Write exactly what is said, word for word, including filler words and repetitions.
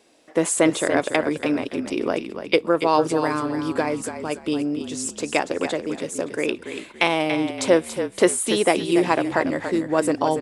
the center, the center of everything, of everything that you do. Like, like it revolves, it revolves around, around you guys, you guys like being, being just together, together, which I think is so great. great. And, and to, to, to see that you had a partner who wasn't always